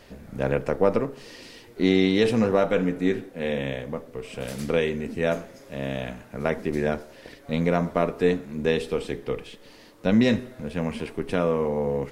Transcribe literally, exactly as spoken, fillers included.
de alerta cuatro, y eso nos va a permitir eh, bueno, pues, eh, reiniciar eh, la actividad en gran parte de estos sectores. También les hemos escuchado